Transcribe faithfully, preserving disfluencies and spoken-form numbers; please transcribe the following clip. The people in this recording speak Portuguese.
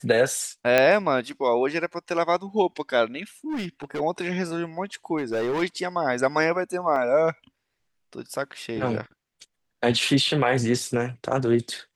Dez. É, mano, tipo, ó, hoje era pra eu ter lavado roupa, cara. Nem fui, porque ontem eu já resolvi um monte de coisa. Aí hoje tinha mais, amanhã vai ter mais. Ah, tô de saco cheio Não, já. é difícil demais isso, né? Tá doido.